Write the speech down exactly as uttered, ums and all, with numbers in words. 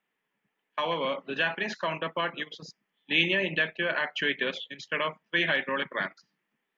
However, the Japanese counterpart uses linear inductive actuators instead of three hydraulic rams.